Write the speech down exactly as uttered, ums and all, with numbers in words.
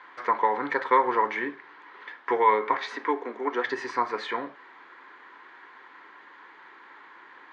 Il reste encore vingt-quatre heures aujourd'hui pour euh, participer au concours du H T C Sensation.